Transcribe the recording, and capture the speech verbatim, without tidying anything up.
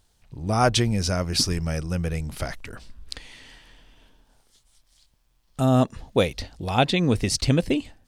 Lodging is obviously my limiting factor. Um, wait, lodging with his Timothy?